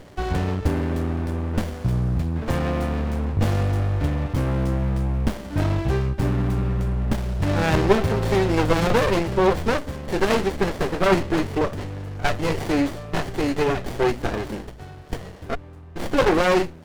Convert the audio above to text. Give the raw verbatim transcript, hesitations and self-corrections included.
And welcome to the Armada in Portsmouth. Today we're just going to take a very brief look at yesterday's S P V X three thousand. Uh, still away.